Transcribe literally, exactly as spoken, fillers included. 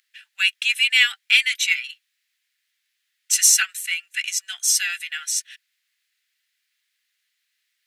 We're giving our energy to something that is not serving us.